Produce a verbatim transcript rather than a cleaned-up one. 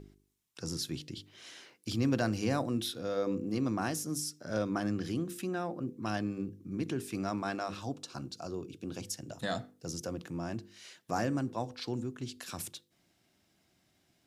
Das ist wichtig. Ich nehme dann her und äh, nehme meistens äh, meinen Ringfinger und meinen Mittelfinger meiner Haupthand. Also ich bin Rechtshänder. Ja. Das ist damit gemeint. Weil man braucht schon wirklich Kraft.